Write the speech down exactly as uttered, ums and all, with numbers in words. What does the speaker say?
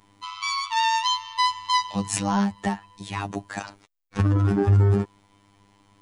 Od zlata jabuka.